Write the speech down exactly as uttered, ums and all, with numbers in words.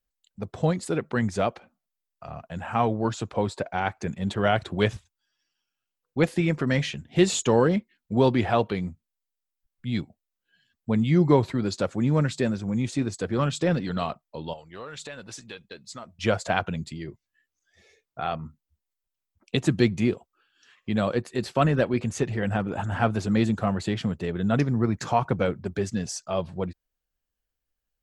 the points that it brings up uh, and how we're supposed to act and interact with with the information. His story will be helping you. When you go through this stuff, when you understand this, and when you see this stuff, you'll understand that you're not alone. You'll understand that this is that it's not just happening to you. Um, it's a big deal. You know, it's it's funny that we can sit here and have and have this amazing conversation with David and not even really talk about the business of what he's